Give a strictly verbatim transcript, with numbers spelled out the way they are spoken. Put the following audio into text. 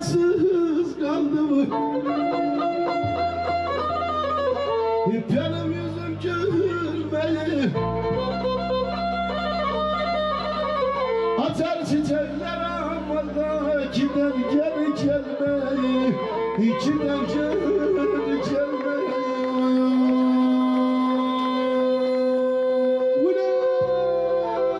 kaldı mı? Benim yüzüm gülmeyi açar çiçekler amada gider geri gelmeyi gider geri gelmeyi.